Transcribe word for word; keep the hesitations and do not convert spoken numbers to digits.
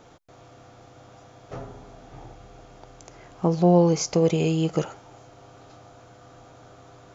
лол история игр